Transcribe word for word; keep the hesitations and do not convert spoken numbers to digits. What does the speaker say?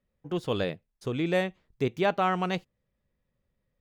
চলে চলিলে তেতিয়া তাৰ মানে